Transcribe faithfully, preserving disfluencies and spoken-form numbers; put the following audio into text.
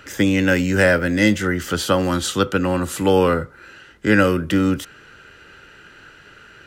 thing you know, you have an injury for someone slipping on the floor, you know, due to